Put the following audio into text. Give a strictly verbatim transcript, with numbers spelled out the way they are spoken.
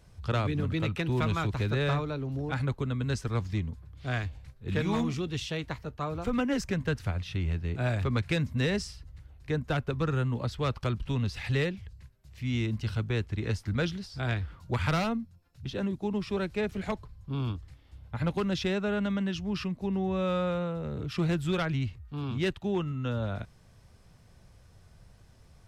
قراب بينه وبينك كان فما تحت الطاولة الأمور. احنا كنا من الناس الرافضينه. اه كان موجود الشيء تحت الطاولة. فما ناس كانت تدفع الشيء هذا. آه. فما كانت ناس كانت تعتبر انه اصوات قلب تونس حلال في انتخابات رئاسة المجلس. آه. وحرام باش انه يكونوا شركاء في الحكم. مم. احنا قلنا الشيء هذا رانا ما نجموش نكونوا شهاد زور عليه. مم. يا تكون